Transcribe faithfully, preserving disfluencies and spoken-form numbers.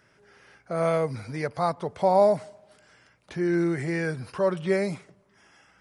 of the Apostle Paul to his protege,